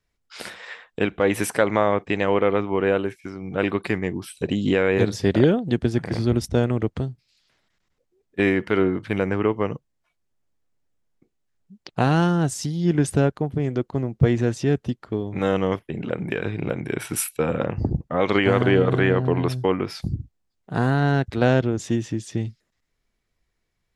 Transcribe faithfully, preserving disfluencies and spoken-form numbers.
El país es calmado, tiene auroras boreales, que es un- algo que me gustaría ¿En ver. Ah, serio? Yo pensé que eso ajá. solo estaba en Europa. Eh, pero Finlandia, Europa, ¿no? Ah, sí, lo estaba confundiendo con un país asiático. No, no, Finlandia, Finlandia, eso está arriba, arriba, arriba por los Ah, polos. ah, claro, sí, sí, sí.